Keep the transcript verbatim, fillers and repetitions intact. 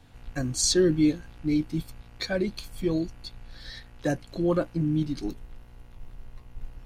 and Serbia native Kadic felt that quota immediately.